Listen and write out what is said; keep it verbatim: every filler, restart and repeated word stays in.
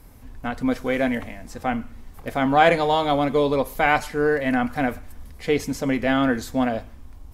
Not too much weight on your hands. If I'm if I'm riding along, I want to go a little faster and I'm kind of chasing somebody down or just want to